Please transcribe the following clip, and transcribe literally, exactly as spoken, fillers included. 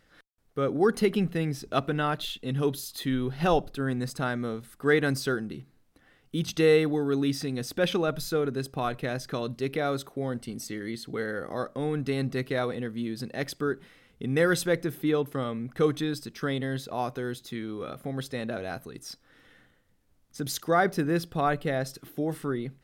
But we're taking things up a notch in hopes to help during this time of great uncertainty. Each day, we're releasing a special episode of this podcast called Dickau's Quarantine Series, where our own Dan Dickau interviews an expert in their respective field, from coaches to trainers, authors to uh, former standout athletes. Subscribe to this podcast for free